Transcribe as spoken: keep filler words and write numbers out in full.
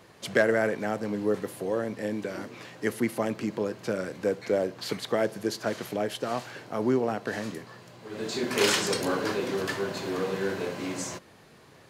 Better at it now than we were before, and, and uh, if we find people that, uh, that uh, subscribe to this type of lifestyle, uh, we will apprehend you. Were the two cases of murder that you referred to earlier, that these